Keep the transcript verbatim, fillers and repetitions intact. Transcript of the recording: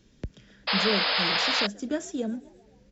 джой а я сейчас тебя съем